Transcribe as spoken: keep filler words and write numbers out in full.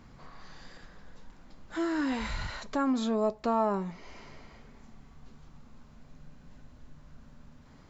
Ай, там живота.